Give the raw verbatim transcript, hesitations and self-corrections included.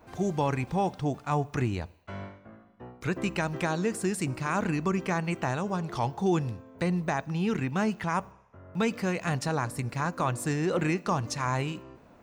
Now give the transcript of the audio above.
ผู้บริโภคถูกเอาเปรียบพฤติกรรมการเลือกซื้อสินค้าหรือบริการในแต่ละวันของคุณเป็นแบบนี้หรือไม่ครับไม่เคยอ่านฉลากสินค้าก่อนซื้อหรือก่อนใช้